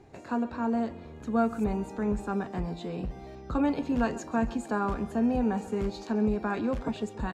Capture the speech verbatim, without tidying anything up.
colour palette to welcome in spring summer energy. Comment if you like this quirky style and send me a message telling me about your precious pet.